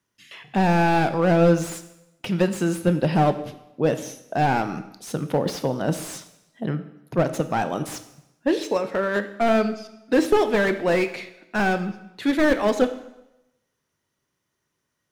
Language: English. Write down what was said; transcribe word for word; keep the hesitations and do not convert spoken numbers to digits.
Uh, Rose convinces them to help with um, some forcefulness and threats of violence. I just love her. Um, this felt very Blake. Um, to be fair, it also